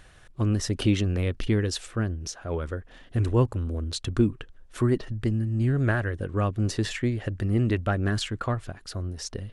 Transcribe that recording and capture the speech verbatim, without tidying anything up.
On this occasion they appeared as friends, however, and welcome ones to boot, for it had been a near matter that Robin's history had been ended by Master Carfax on this day.